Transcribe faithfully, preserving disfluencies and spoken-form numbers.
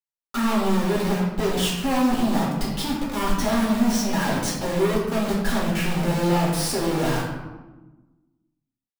I would have been strong enough to keep Arthur and his knights away from the country they loved so well.